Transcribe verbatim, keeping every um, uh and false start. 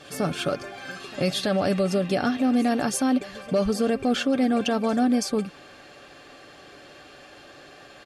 سال شد. اجتماع بزرگ اهل من العسل با حضور پرشور نوجوانان سوگ